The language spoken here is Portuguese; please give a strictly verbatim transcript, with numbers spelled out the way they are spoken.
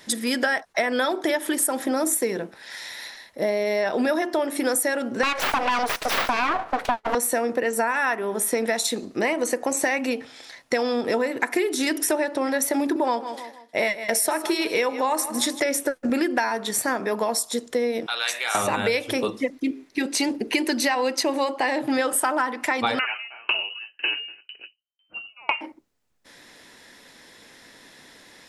de vida é não ter aflição financeira. É, o meu retorno financeiro deve falar porque você é um empresário, você investe, né? Você consegue ter um. Eu acredito que seu retorno deve ser muito bom. É, só que eu gosto de ter estabilidade, sabe? Eu gosto de ter. Ah, legal, saber né? que, tipo... que, que o quinto dia útil eu vou estar com o meu salário caído. Vai.